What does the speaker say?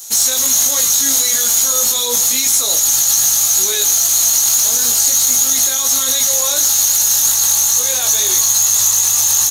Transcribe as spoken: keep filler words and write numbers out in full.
seven point two liter turbo diesel with one hundred sixty-three thousand, I think it was. Look at that baby.